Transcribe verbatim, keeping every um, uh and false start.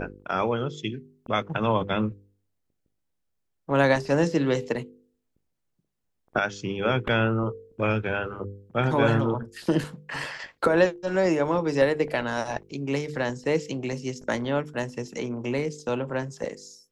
Ah, bueno, sí. Bacano, bacano. Como la canción de Silvestre. Así, bacano, bacano, Bueno, bacano. ¿cuáles son los idiomas oficiales de Canadá? Inglés y francés, inglés y español, francés e inglés, solo francés.